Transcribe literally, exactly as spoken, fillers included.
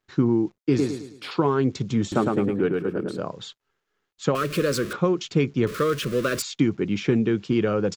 who is trying to do something good for themselves. So I could, as a coach, take the approach of, well, that's stupid. You shouldn't do keto. That's